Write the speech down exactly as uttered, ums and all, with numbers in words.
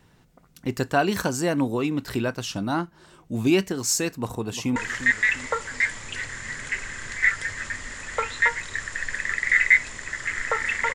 את התהליך הזה אנו רואים מתחילת השנה, וביתר שאת בחודשים.